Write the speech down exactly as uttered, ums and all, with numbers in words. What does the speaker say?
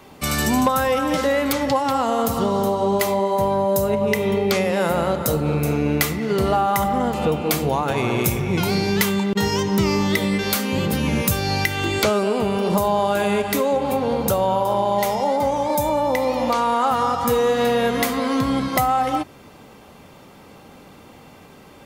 Mấy đêm qua rồi nghe từng lá rụng ngoài từng hồi chung đổ mà thêm tay.